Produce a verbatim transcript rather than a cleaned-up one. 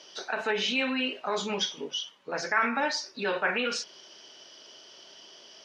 Afegiu-hi els musclos, les gambes i el pernil.